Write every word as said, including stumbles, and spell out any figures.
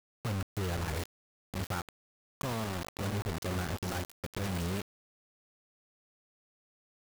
มันคืออะไรนะครับก็วันนี้ผมจะมาอธิบายเรื่องนี้